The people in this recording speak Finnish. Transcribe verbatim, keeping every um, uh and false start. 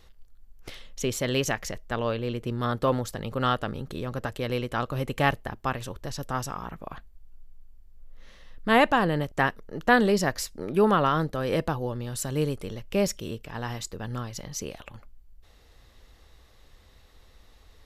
Siis sen lisäksi, että loi Lilithin maan tomusta niin kuin Aataminkin, jonka takia Lilith alkoi heti kärttää parisuhteessa tasa-arvoa. Mä epäilen, että tämän lisäksi Jumala antoi epähuomiossa Lilithille keski-ikää lähestyvän naisen sielun.